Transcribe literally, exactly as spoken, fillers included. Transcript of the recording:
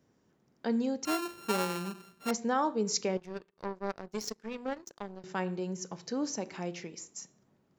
A Newton hearing has now been scheduled over a disagreement on the findings of two psychiatrists.